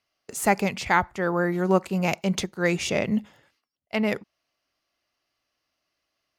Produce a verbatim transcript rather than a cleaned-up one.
second chapter where you're looking at integration. And it